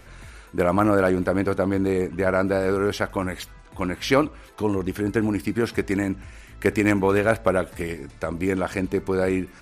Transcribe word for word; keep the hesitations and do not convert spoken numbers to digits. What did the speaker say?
de la mano del Ayuntamiento también de, de Aranda de Duero, esa conex, conexión con los diferentes municipios que tienen, que tienen bodegas para que también la gente pueda ir